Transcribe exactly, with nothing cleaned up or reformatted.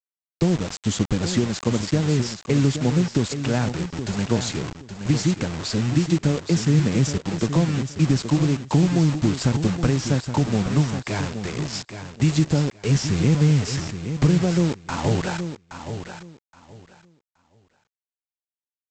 todas tus operaciones comerciales en los momentos clave de tu negocio. Visítanos en digital s m s punto com y descubre cómo impulsar tu empresa como nunca antes. Digital S M S. Pruébalo ahora.